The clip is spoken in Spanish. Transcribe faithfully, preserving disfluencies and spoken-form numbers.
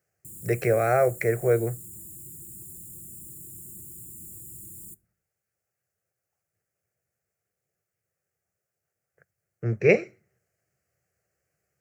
¿De qué va o qué el juego? ¿Un qué?